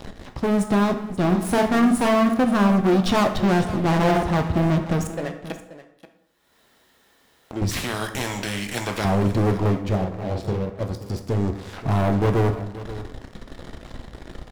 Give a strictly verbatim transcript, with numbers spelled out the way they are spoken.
Please don't, don't suffer in silence at home. Reach out to us and let us help you make those connections. Here in the in the valley do a great job also of assisting, um, whether